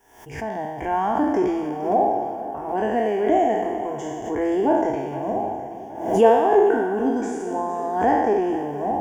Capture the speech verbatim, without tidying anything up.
மிக நன்றாக தெரியுமோ அவர்களை விட எனக்கு கொஞ்சம் குறைவாக தெரியும். யாருக்கு உருது சுமாராக தெரியுமோ